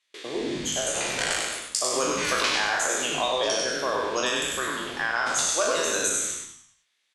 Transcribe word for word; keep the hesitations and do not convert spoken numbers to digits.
Ooh, a wooden freaking axe. I came all the way up here for a wooden freaking axe. What is this?